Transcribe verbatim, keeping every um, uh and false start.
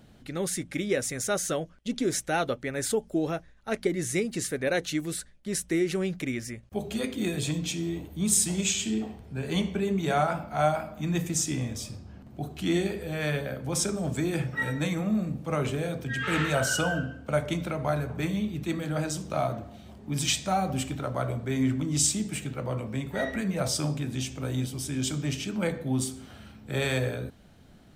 que não se cria a sensação de que o Estado apenas socorra aqueles entes federativos que estejam em crise. Por que que a gente insiste, né, em premiar a ineficiência? Porque é, você não vê é, nenhum projeto de premiação para quem trabalha bem e tem melhor resultado. Os estados que trabalham bem, os municípios que trabalham bem, qual é a premiação que existe para isso? Ou seja, se eu destino o recurso... É,